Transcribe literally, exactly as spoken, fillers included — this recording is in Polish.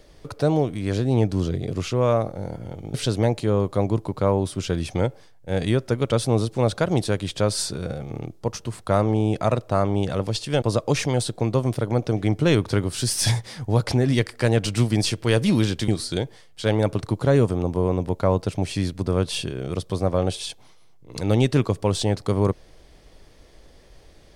Rok temu, jeżeli nie dłużej, ruszyła pierwsze wzmianki o Kangurku K O usłyszeliśmy i od tego czasu no, zespół nas karmi co jakiś czas pocztówkami, artami, ale właściwie poza ośmiosekundowym fragmentem gameplayu, którego wszyscy łaknęli jak kania dżdżu, więc się pojawiły rzeczywiście newsy, przynajmniej na polityku krajowym, no bo, no bo K O też musi zbudować rozpoznawalność no nie tylko w Polsce, nie tylko w Europie.